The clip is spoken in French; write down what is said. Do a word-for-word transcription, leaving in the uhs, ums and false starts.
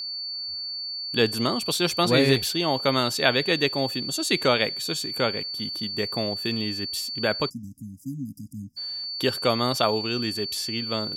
le dimanche, parce que là, je pense ouais. que les épiceries ont commencé avec le déconfinement. Ça, c'est correct. Ça, c'est correct qu'ils qui déconfinent les épiceries. Ben, pas qu'ils déconfinent, mais qu'ils recommencent à ouvrir les épiceries le,